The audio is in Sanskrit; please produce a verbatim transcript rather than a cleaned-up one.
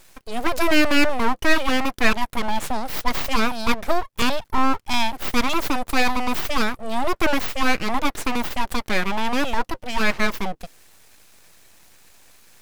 युवजनानां नौकायानकार्यक्रमेषु स्वस्य लघु एल् ओ ए सरलसञ्चालनस्य न्यूनतमस्य अनुरक्षणस्य च कारणेन लोकप्रियाः सन्ति।